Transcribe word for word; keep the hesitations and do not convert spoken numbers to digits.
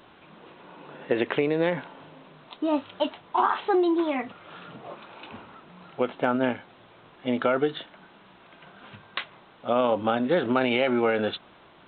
Is it clean in there? Yes, it's awesome in here. What's down there? Any garbage? Oh, money. There's money everywhere in this.